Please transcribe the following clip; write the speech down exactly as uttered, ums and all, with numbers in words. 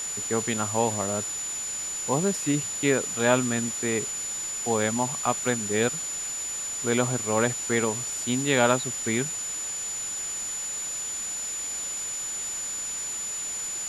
¿Qué opinas vos, verdad? ¿Vos decís que realmente podemos aprender de los errores, pero sin llegar a sufrir?